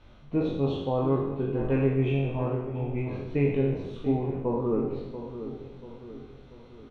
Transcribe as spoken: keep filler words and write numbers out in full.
This was followed with the television horror movie Satan's School for Girls.